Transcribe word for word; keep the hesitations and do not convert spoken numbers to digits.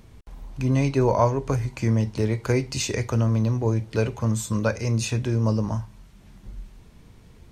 Güneydoğu Avrupa hükûmetleri kayıt dışı ekonominin boyutları konusunda endişe duymalı mı?